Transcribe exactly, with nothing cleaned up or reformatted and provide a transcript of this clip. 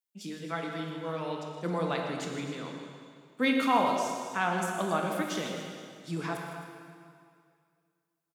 Thank you. They've already read the world. They're more likely to renew. Great calls has a lot of friction. You have